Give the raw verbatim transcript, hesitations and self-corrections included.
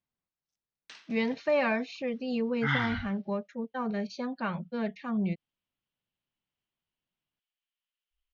袁飞儿是第一位在韩国出道的香港歌唱女。